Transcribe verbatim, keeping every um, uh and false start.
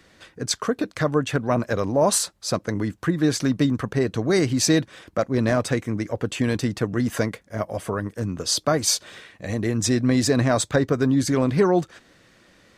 Its cricket coverage had run at a loss, something we've previously been prepared to wear, he said, but we're now taking the opportunity to rethink our offering in the space. And N Z M E's in-house paper, the New Zealand Herald,